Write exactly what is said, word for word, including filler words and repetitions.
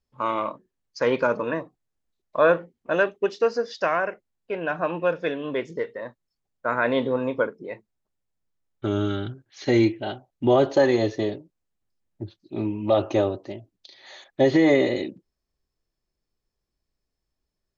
हाँ, सही कहा तुमने। और मतलब कुछ तो सिर्फ स्टार के नाम पर फिल्म बेच देते हैं, कहानी ढूंढनी पड़ती है। हाँ सही कहा। बहुत सारे ऐसे वाक्य होते हैं वैसे।